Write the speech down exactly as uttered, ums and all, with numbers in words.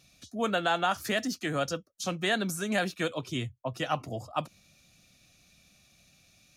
Spuren dann danach fertig gehört habe, schon während dem Singen habe ich gehört, okay, okay, Abbruch, Abbruch.